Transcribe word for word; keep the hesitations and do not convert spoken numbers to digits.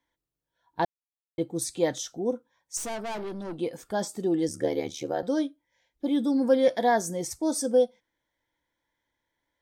А куски от шкур совали ноги в кастрюле с горячей водой, придумывали разные способы